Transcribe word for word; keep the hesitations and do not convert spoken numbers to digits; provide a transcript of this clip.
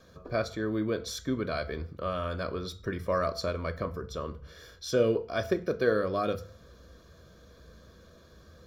Past year we went scuba diving, uh, and that was pretty far outside of my comfort zone. So I think that there are a lot of